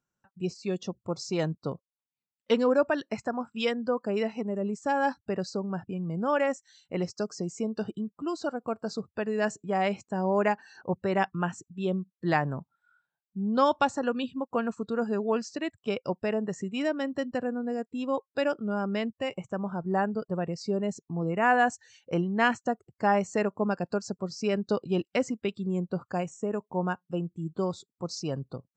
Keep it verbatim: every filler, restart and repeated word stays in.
dieciocho por ciento. En Europa estamos viendo caídas generalizadas, pero son más bien menores. El Stoxx seiscientos incluso recorta sus pérdidas y a esta hora opera más bien plano. No pasa lo mismo con los futuros de Wall Street, que operan decididamente en terreno negativo, pero nuevamente estamos hablando de variaciones moderadas. El Nasdaq cae cero coma catorce por ciento y el ese y pe quinientos cae cero coma veintidós por ciento.